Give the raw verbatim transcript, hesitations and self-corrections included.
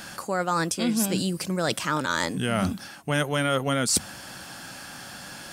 core volunteers mm-hmm. that you can really count on. Yeah. Mm-hmm. When when a when a